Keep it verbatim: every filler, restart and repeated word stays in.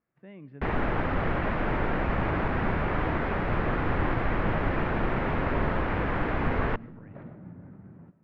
things.